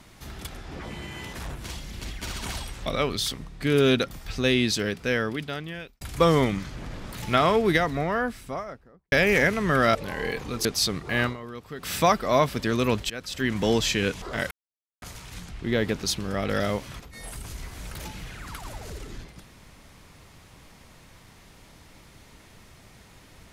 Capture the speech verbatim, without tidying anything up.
Oh, that was some good plays right there. Are we done yet? Boom. No, we got more? Fuck. Okay, and a Mirage. Alright, let's get some ammo real quick. Fuck off with your little Jetstream bullshit. Alright. We gotta get this Marauder out.